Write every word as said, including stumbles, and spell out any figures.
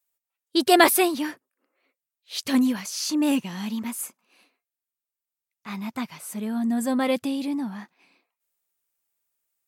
いけませんよ。人には使命があります。あなたがそれを望まれているのは